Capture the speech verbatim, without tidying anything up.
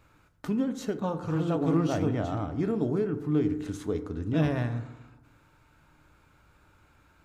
분열체가 하려고 하는 거 아니냐. 이런 오해를 불러일으킬 수가 있거든요. 네.